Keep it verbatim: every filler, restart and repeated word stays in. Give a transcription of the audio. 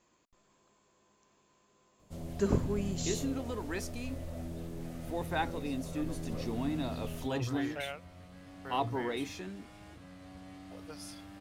The Huish. Isn't it a little risky for faculty and students to join a, a fleggling operation? What is...